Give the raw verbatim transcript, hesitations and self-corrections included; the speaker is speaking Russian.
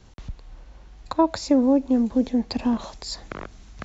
как сегодня будем трахаться